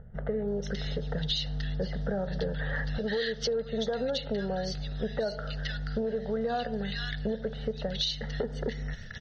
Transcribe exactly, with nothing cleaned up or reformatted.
Это я не посчитаю. Это правда. Тем более все очень давно снимают. И так нерегулярно не подсчитать.